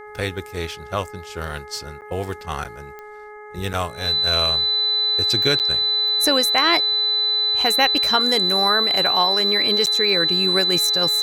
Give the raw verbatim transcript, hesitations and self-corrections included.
paid vacation, health insurance, and overtime, and you know, and um, it's a good thing. So is that, has that become the norm at all in your industry, or do you really still